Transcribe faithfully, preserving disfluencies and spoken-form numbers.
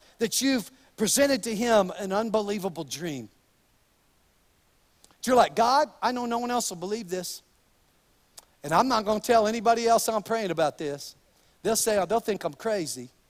that you've presented to him an unbelievable dream. You're like, God, I know no one else will believe this. And I'm not going to tell anybody else I'm praying about this. They'll say, oh, they'll think I'm crazy.